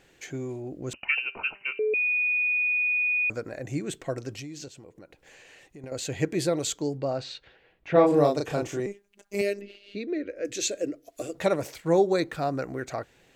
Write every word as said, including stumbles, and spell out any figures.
who was and he was part of the Jesus movement, you know, so hippies on a school bus, traveling around the country. And he made a, just an, a kind of a throwaway comment. We were talking,